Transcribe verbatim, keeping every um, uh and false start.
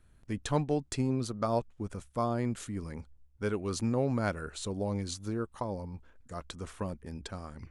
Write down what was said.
They tumbled teams about with a fine feeling that it was no matter so long as their column got to the front in time.